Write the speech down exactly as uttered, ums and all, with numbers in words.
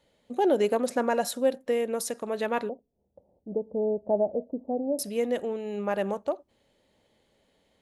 bueno, digamos la mala suerte, no sé cómo llamarlo, de que cada X años viene un maremoto